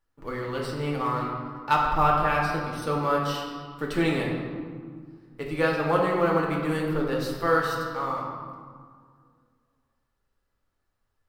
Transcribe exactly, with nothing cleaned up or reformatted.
or you're listening on Apple Podcasts. Thank you so much for tuning in. If you guys are wondering what I'm going to be doing for this first um,